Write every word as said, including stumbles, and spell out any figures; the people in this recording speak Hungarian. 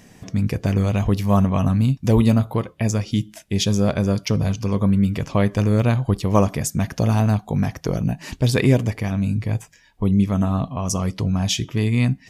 minket előre, hogy van valami, de ugyanakkor ez a hit és ez a, ez a csodás dolog, ami minket hajt előre, hogyha valaki ezt megtalálna, akkor megtörne. Persze érdekel minket, hogy mi van a, az ajtó másik végén,